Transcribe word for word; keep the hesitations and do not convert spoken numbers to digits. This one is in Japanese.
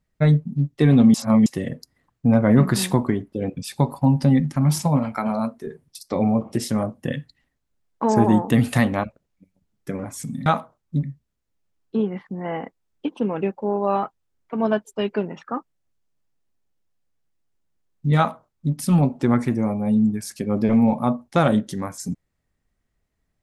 が行ってるのを見て、なんかよく四うん国行ってるんで、四国本当に楽しそうなんかなってちょっと思ってしまって、うん。それで行っておー、みたいなって思ってますね。あ、いいいですね。いつも旅行は友達と行くんですか？いや、いつもってわけではないんですけど、でもあったら行きますね。